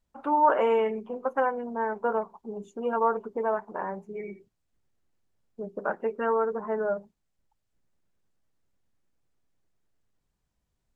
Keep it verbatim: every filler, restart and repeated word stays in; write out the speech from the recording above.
برضو آه، نجيب مثلا ذرة نشويها برضو كده واحنا قاعدين، بتبقى فكرة برضو حلوة.